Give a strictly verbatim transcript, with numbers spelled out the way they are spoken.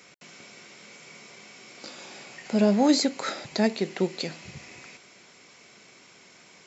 паровозик таки туки